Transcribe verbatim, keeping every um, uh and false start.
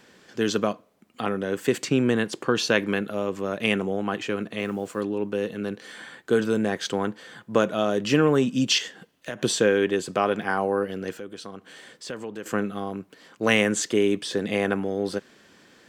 There's about, I don't know, fifteen minutes per segment of uh, animal. Might show an animal for a little bit and then go to the next one. But uh, generally each episode is about an hour, and they focus on several different um, landscapes and animals.